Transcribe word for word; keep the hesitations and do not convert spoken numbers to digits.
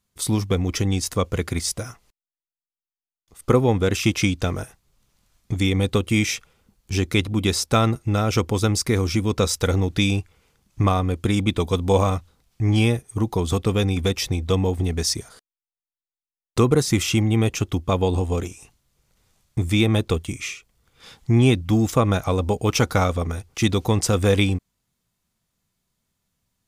v službe mučeníctva pre Krista. V prvom verši čítame: Vieme totiž, že keď bude stan nášho pozemského života strhnutý, máme príbytok od Boha, nie rukou zhotovený večný domov v nebesiach. Dobre si všimnime, čo tu Pavol hovorí. Vieme totiž. Nie dúfame alebo očakávame, či dokonca veríme.